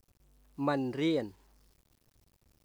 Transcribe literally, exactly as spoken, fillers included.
มันเรียน